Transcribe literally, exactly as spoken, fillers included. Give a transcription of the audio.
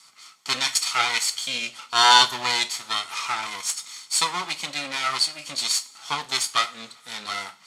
the next highest key all the way to the highest. So what we can do now is we can just hold this button and uh,